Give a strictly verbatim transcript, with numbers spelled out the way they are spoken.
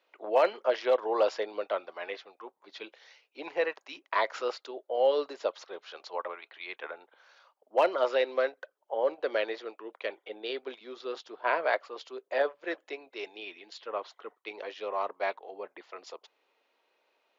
one Azure role assignment on the management group, which will inherit the access to all the subscriptions, whatever we created. And one assignment on the management group can enable users to have access to everything they need instead of scripting Azure R B A C over different subscriptions.